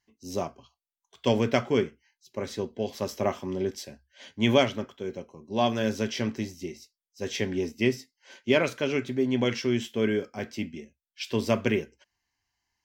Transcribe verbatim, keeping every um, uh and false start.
Запах. «Кто вы такой?» — спросил Пол со страхом на лице. «Неважно, кто я такой. Главное, зачем ты здесь?» «Зачем я здесь? Я расскажу тебе небольшую историю о тебе. Что за бред?